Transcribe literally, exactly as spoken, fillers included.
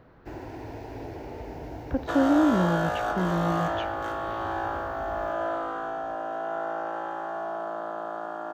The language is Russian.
Поцелуй мамочку на ночь.